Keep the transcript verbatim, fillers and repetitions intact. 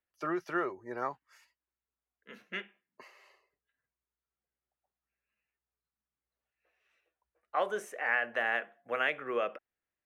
through through, you know. Mm-hmm. I'll just add that when I grew up,